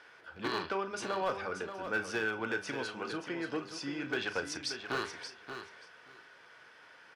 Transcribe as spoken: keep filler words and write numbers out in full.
اليوم توا المسألة واضحة ولات ولات سي منصور مرزوقي ضد سي الباجي قال سبسي